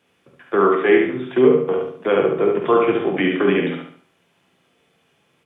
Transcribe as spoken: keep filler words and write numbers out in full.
there are phases to it, but the, the, the purchase will be for the entire